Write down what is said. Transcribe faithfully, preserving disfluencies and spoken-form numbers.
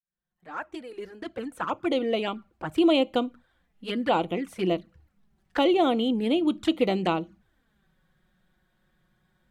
ராத்திரியிலிருந்து பெண் சாப்பிடவில்லையாம், பசிமயக்கம் என்றார்கள் சிலர். கல்யாணி நினைவுற்று கிடந்தாள்.